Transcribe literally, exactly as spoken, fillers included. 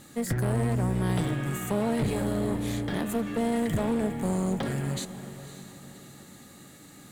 It's good on my own before you. Never been vulnerable, but I